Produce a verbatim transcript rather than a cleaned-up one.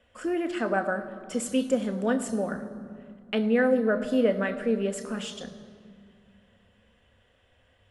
concluded, however, to speak to him once more, and merely repeated my previous question.